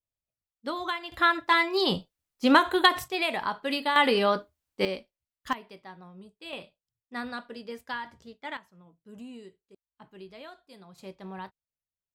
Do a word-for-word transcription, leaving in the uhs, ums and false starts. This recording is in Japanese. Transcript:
動画に簡単に字幕がつけれるアプリがあるよって書いてたのを見て、何のアプリですかって聞いたら、そのブリューってアプリだよっていうのを教えてもらって、